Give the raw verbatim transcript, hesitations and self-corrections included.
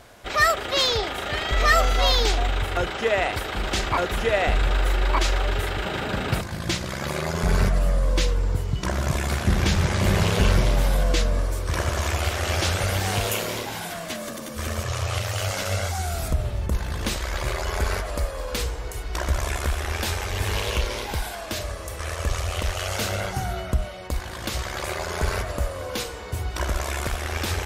Help me! Help me! Okay. Okay.